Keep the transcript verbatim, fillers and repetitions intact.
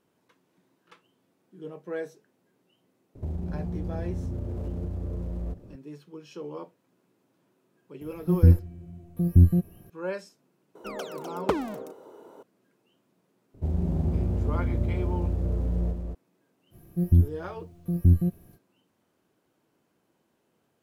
you're gonna press add device, and this will show up. What you're gonna do is press the mouse and drag a cable to the out.